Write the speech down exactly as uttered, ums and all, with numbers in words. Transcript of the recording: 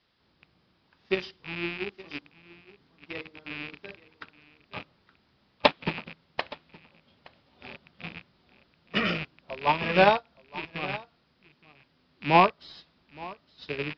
I'll line it up. I'll line it up. Marks. Marks. See.